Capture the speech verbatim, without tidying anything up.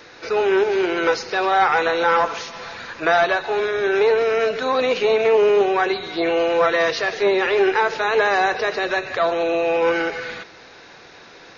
ثم استوى على العرش ما لكم من دونه من ولي ولا شفيع أفلا تتذكرون.